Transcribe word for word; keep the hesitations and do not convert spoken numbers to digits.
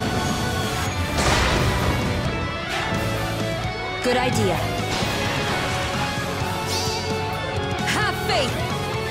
Good idea. Have faith!